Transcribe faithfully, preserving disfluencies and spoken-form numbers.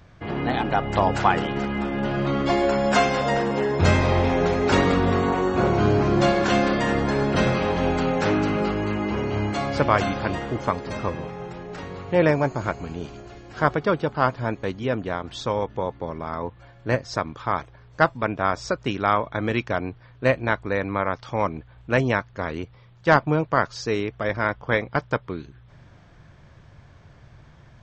ในอันดับต่อไปสบายดีท่านผู้ฟังที่เคารพในแรงวันพฤหัสมื้อนี้ข้าพเจ้าจะพาท่านไปเยี่ยมยามสปป.ลาวและสัมภาษณ์กับบรรดาสตรีลาวอเมริกันและนักแล่นมาราธอนระยะไกลจากเมืองปากเซไปหาแขวงอัตตปือ